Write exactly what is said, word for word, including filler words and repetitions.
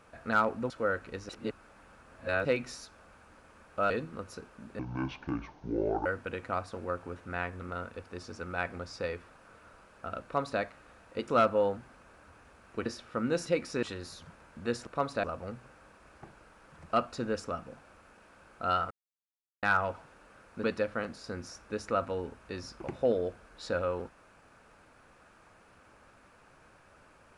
Now, the work is it that takes, uh, let's say, in this case, water, but it can also work with magma if this is a magma safe uh, pump stack. Its level, which is from this takes it, which is this pump stack level, up to this level. Um, now, a bit different since this level is a hole, so